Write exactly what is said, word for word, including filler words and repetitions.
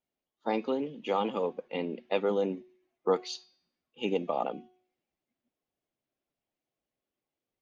Franklin, John Hope, and Evelyn Brooks Higginbottom.